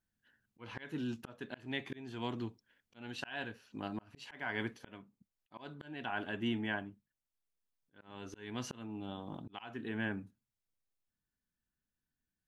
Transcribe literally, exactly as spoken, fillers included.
والحاجات اللي بتاعت الاغنياء كرينج برضو. فانا مش عارف، ما, ما فيش حاجه عجبتني، فانا اوقات بنقل على القديم يعني. آه زي مثلا آه لعادل امام.